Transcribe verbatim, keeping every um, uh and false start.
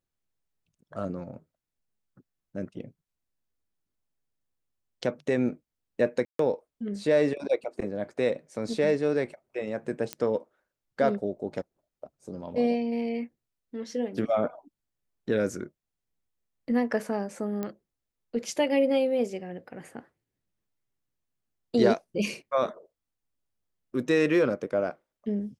あの、なんていう、キャプテンやったけど、うん、試合上ではキャプテンじゃなくて、その試合上ではキャプテンやってた人が高校キャプテンだった、そのまま。えー、面白いね。自分はやらず。なんかさ、その、打ちたがりなイメージがあるからさ。いいや、打てるようになってから、うん、